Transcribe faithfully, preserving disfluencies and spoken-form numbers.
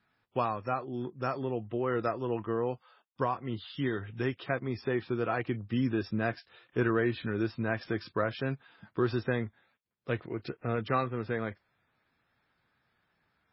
wow, that that little boy or that little girl brought me here. They kept me safe so that I could be this next iteration or this next expression, versus saying, like what uh, Jonathan was saying, like,